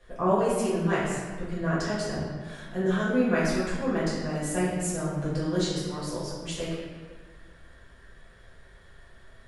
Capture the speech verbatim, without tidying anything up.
could always see the mice, but could not touch them, and the hungry mice were tormented by the sight and smell of the delicious morsels which they